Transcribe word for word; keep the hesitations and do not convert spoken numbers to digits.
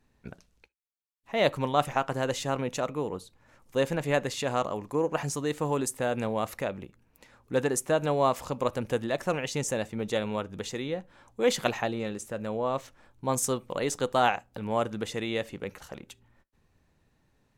حياكم الله في حلقة هذا الشهر من اتش ار جوروز. ضيفنا في هذا الشهر أو الجورو راح نستضيفه هو الأستاذ نواف كابلي. ولدى الأستاذ نواف خبرة تمتد لأكثر من عشرين سنة في مجال الموارد البشرية، ويشغل حاليا الأستاذ نواف منصب رئيس قطاع الموارد البشرية في بنك الخليج.